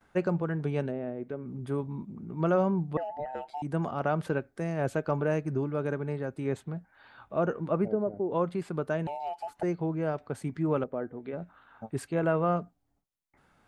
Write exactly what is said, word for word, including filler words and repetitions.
सारे कंपोनेंट भैया नए हैं एकदम, जो मतलब हम बोल रहे हैं कि एकदम आराम से रखते हैं, ऐसा कमरा है कि धूल वगैरह भी नहीं जाती है इसमें। और अभी तो हम अच्छा। आपको और चीज़ से बताए नहीं, तो एक हो गया आपका सीपीयू वाला पार्ट हो गया। हाँ। इसके अलावा